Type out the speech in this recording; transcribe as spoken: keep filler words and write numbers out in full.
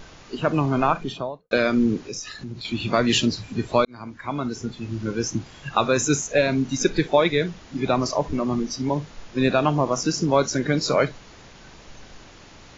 Ich habe nochmal nachgeschaut. Ähm, ist natürlich, weil wir schon so viele Folgen haben, kann man das natürlich nicht mehr wissen. Aber es ist ähm, die siebte Folge, die wir damals aufgenommen haben mit Simon. Wenn ihr da nochmal was wissen wollt, dann könnt ihr euch